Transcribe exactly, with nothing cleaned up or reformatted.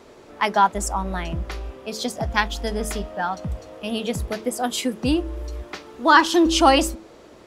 I got this online. It's just attached to the seatbelt, and you just put this on Shopee. Wash and choice.